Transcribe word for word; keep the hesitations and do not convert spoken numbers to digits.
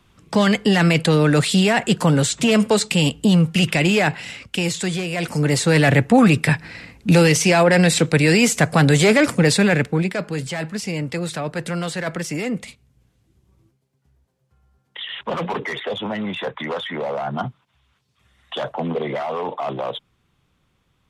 con la metodología y con los tiempos que implicaría que esto llegue al Congreso de la República. Lo decía ahora nuestro periodista, cuando llegue al Congreso de la República, pues ya el presidente Gustavo Petro no será presidente. Bueno, porque esta es una iniciativa ciudadana que ha congregado a las